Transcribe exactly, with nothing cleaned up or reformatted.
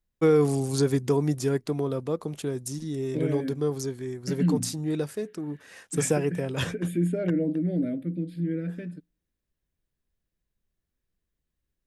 Euh, vous, vous avez dormi directement là-bas, comme tu l'as dit, et le Ouais. lendemain, vous avez, vous avez continué la fête ou ça s'est arrêté à là? C'est ça, le lendemain, on a un peu continué la fête.